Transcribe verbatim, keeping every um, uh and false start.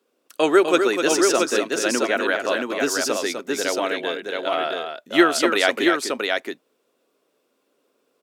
Oh, real quickly, oh, real quick, this, oh, is real something, this is something. I know we got to wrap. I know we got to wrap. This is something that I wanted to. That I wanted to. You're somebody I could. You're somebody I could.